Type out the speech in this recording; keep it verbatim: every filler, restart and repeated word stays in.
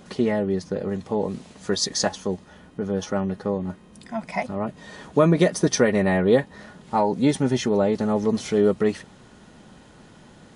key areas that are important for a successful reverse round a corner. Okay. All right. When we get to the training area, I'll use my visual aid and I'll run through a brief